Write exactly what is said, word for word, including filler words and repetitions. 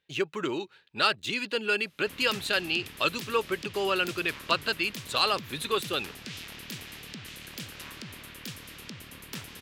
ఎప్పుడూ నా జీవితంలోని ప్రతి అంశాన్ని అదుపులో పెట్టుకోవాలనుకునే పద్ధతి చాలా విసుగొస్తోంది.